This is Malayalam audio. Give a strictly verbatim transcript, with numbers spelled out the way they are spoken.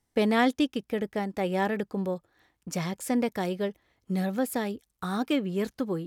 പെനാൽറ്റി കിക്ക് എടുക്കാൻ തയ്യാറെടുക്കുമ്പോ ജാക്സൺറെ കൈകൾ നെർവസ് ആയി ആകെ വിയർത്തുപോയി.